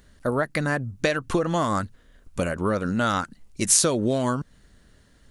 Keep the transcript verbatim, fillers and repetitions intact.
I reckon I'd better put 'em on, but I'd rather not. It's so warm.